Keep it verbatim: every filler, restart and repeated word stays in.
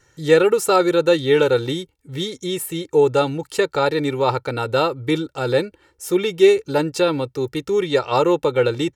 ಎರಡು ಸಾವಿರದ ಏಳರಲ್ಲಿ, ವಿಇಸಿಒದ ಮುಖ್ಯ ಕಾರ್ಯನಿರ್ವಾಹಕನಾದ ಬಿಲ್ ಅಲೆನ್, ಸುಲಿಗೆ, ಲಂಚ ಮತ್ತು ಪಿತೂರಿಯ ಆರೋಪಗಳಲ್ಲಿ